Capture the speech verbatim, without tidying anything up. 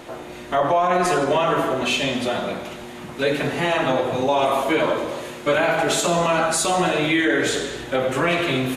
Our bodies are wonderful machines, aren't they? They can handle a lot of filth. But after so, much, so many years of drinking